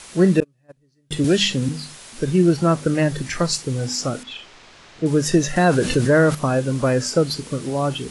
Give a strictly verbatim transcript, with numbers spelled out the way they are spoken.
Wyndham had his intuitions, but he was not the man to trust them as such. It was his habit to verify them by a subsequent logic.